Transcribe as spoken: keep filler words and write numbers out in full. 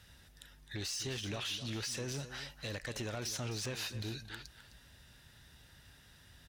Le siège de l'archidiocèse est la cathédrale Saint-Joseph de